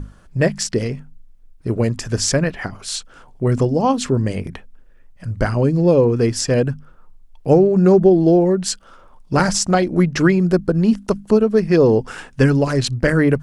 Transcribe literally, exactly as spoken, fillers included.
Next day, they went to the Senate house, where the laws were made, and bowing low, they said, "O noble lords, last night we dreamed that beneath the foot of a hill there lies buried a